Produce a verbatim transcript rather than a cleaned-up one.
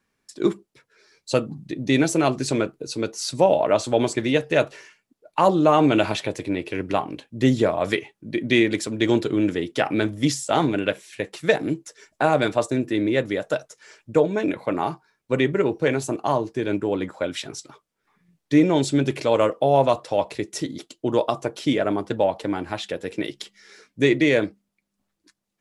upp. Så att det är nästan alltid som ett, som ett svar. Alltså vad man ska veta är att alla använder härskartekniker ibland. Det gör vi. Det, det, är liksom, det går inte att undvika. Men vissa använder det frekvent, även fast det inte är medvetet. De människorna, vad det beror på är nästan alltid en dålig självkänsla. Det är någon som inte klarar av att ta kritik och då attackerar man tillbaka med en härskarteknik. Det, det,